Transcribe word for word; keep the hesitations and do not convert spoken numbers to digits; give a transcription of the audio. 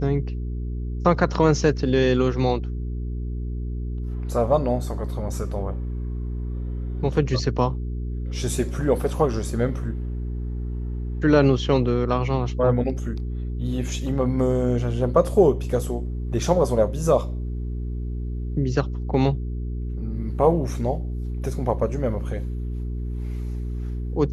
cinq, cent quatre-vingt-sept les logements en tout. Ça va, non, cent quatre-vingt-sept en vrai. En fait, je sais pas. Je sais plus, en fait, je crois que je sais même plus. Plus la notion de l'argent, là, je crois. Ouais, moi non plus. Il, il me, me- j'aime pas trop Picasso. Les chambres, elles ont l'air bizarres. Bizarre pour comment? Hmm, Pas ouf, non? Peut-être qu'on parle pas du même après.